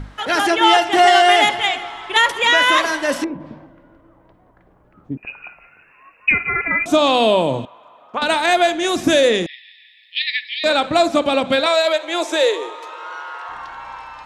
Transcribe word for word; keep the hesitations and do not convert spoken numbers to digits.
Gracias, mi gente. Gracias. Un beso grande, sí. Para Even Music. El aplauso para los pelados de Even Music.